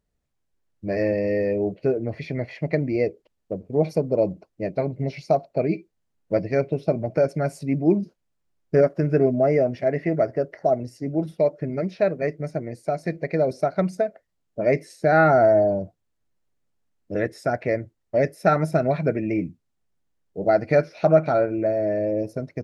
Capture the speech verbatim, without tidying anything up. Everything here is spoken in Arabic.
ما وبت... ما فيش ما فيش مكان بيات. طب تروح صد رد يعني تاخد اتناشر ساعه في الطريق، وبعد كده توصل لمنطقه اسمها ثري بولز، تقدر تنزل الميه ومش عارف ايه، وبعد كده تطلع من الثري بولز تقعد في الممشى لغايه مثلا من الساعه ستة كده او الساعه خمسة لغايه الساعه لغايه الساعه كام؟ لغايه الساعه مثلا واحدة بالليل. وبعد كده تتحرك على ال- سانت